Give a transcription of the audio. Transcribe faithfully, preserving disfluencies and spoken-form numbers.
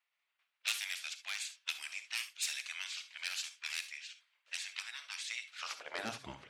Dos años después, la humanidad se le queman sus primeros planetes, desencadenando así sus primeros conflictos.